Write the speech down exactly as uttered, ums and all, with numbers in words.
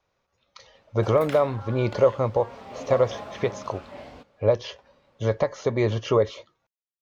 "Wyglądam w niej trochę po staroświecku, lecz że tak sobie życzyłeś."